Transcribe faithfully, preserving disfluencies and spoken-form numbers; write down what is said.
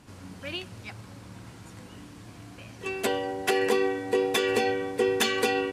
Ready? Yep.